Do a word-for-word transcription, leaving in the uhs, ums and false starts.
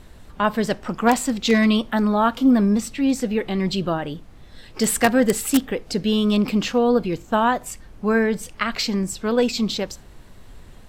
offers a progressive journey unlocking the mysteries of your energy body. Discover the secret to being in control of your thoughts, words, actions, relationships,